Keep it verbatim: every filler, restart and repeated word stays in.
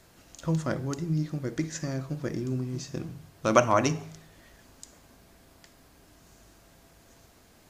Không phải Walt Disney, không phải Pixar, không phải Illumination. Rồi bạn hỏi đi.